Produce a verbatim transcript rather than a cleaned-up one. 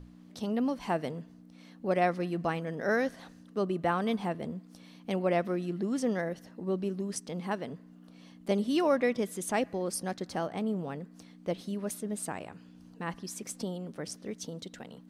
Kingdom of heaven. Whatever you bind on earth will be bound in heaven, and whatever you loose on earth will be loosed in heaven." Then he ordered his disciples not to tell anyone that he was the Messiah. Matthew sixteen, verse thirteen to twenty.